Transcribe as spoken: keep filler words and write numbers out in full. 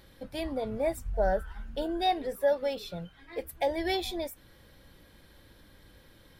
Within the Nez Perce Indian Reservation, its elevation is